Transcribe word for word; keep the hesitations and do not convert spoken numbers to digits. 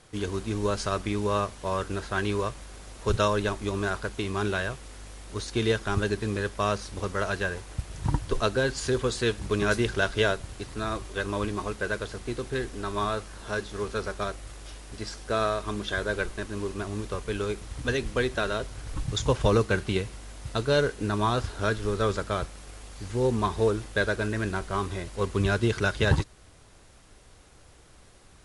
यहूदी हुआ, साबी हुआ और नसरानी हुआ, खुदा और यौम आखिरत पे ईमान लाया, उसके लिए क़यामत के दिन मेरे पास बहुत बड़ा अजर है। तो अगर सिर्फ़ और सिर्फ बुनियादी अखलाकियात इतना गैर मामूली माहौल पैदा कर सकती, तो फिर नमाज, हज, रोज़ा, ज़कात जिसका हम मुशाहिदा करते हैं अपने मुल्क में अमूमी तौर पे, लोग मतलब एक बड़ी तादाद उसको फॉलो करती है। अगर नमाज, हज, रोज़ा और ज़कात वो माहौल पैदा करने में नाकाम है और बुनियादी अखलाकियात